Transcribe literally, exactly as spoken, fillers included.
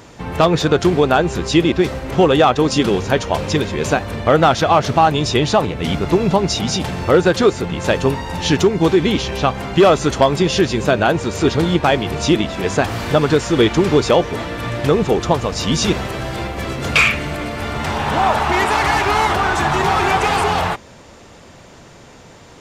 当时的中国男子接力队破了亚洲纪录才闯进了决赛，而那是二十八年前上演的一个东方奇迹。而在这次比赛中，是中国队历史上第二次闯进世锦赛男子四乘一百米的接力决赛。那么这四位中国小伙能否创造奇迹呢？比赛开始，我要选地方。